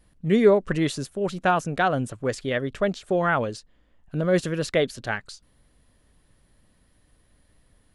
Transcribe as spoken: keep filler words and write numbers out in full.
New York produces forty thousand gallons of whiskey every twenty-four hours, and the most of it escapes the tax.